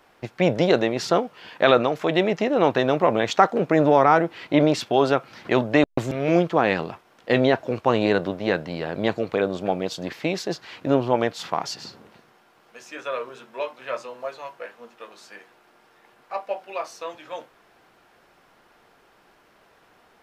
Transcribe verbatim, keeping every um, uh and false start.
e pedir a demissão, ela não foi demitida, não tem nenhum problema. Está cumprindo o horário e minha esposa, eu devo muito a ela. É minha companheira do dia a dia, é minha companheira nos momentos difíceis e nos momentos fáceis. Messias Araújo, Bloco do Jazão, mais uma pergunta para você. A população de João